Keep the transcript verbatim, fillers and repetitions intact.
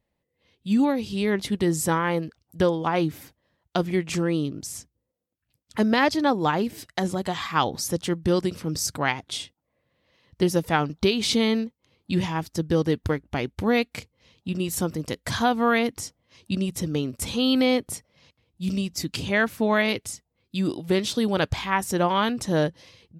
You are here to design the life of your dreams. Imagine a life as like a house that you're building from scratch. There's a foundation. You have to build it brick by brick. You need something to cover it. You need to maintain it. You need to care for it. You eventually want to pass it on to